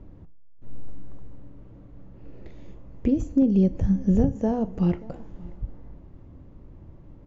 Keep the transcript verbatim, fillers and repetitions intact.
песня лето за зоопарк